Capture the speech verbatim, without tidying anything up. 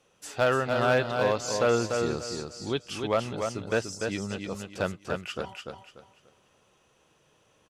Fahrenheit or Celsius? Which one is the best unit of temperature?